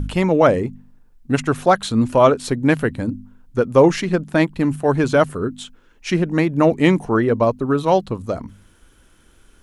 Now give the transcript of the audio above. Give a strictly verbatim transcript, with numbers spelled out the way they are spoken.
came away, Mister Flexen thought it significant that though she had thanked him for his efforts, she had made no inquiry about the result of them.